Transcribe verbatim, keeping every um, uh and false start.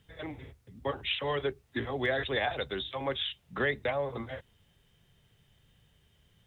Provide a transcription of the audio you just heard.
and we weren't sure that, you know, we actually had it. There's so much great talent in there.